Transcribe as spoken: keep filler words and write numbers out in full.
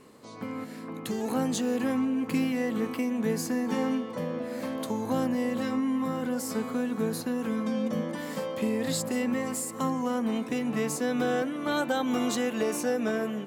Туған жерім киелі кең бесігім, туған елім ырысы көлгөсірім. Періште емес Алланың пендесімін, адамның жерлесімін.